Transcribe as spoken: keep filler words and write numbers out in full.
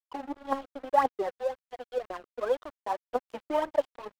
comunidades grandes, bien bien, por esos actos que sean responsables